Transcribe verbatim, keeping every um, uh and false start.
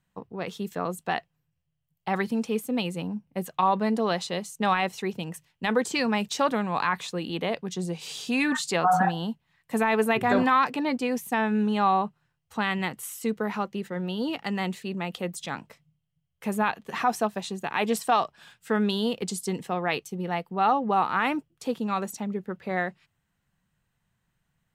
what he feels, but everything tastes amazing. It's all been delicious. No, I have three things. Number two, my children will actually eat it, which is a huge deal to me because I was like, I'm not going to do some meal plan that's super healthy for me and then feed my kids junk. Because that, how selfish is that? I just felt, for me, it just didn't feel right to be like, well, well, I'm taking all this time to prepare